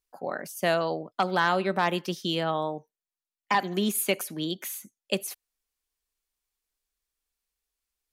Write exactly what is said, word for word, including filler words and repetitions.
core. So allow your body to heal at least six weeks. It's